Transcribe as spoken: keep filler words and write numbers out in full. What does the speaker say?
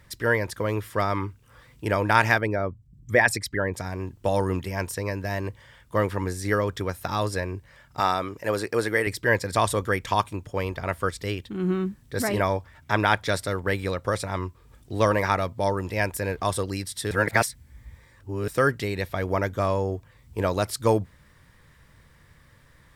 experience going from, you know, not having a vast experience on ballroom dancing and then going from a zero to a thousand. Um, and it was it was a great experience. And it's also a great talking point on a first date. Mm-hmm. Just, right. you know, I'm not just a regular person. I'm learning how to ballroom dance. And it also leads to the third date if I want to go, you know, let's go